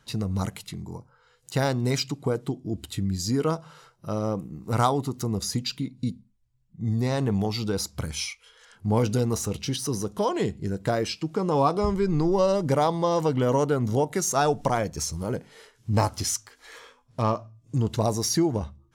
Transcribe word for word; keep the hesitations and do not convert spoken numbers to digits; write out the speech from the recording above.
на маркетингова. Тя е нещо, което оптимизира а, работата на всички и нея не може да я спреш. Можеш да я насърчиш с закони и да кажеш, тук налагам ви нула грама въглероден двуокис, ай оправите се, нали? Натиск. А, но това засилва.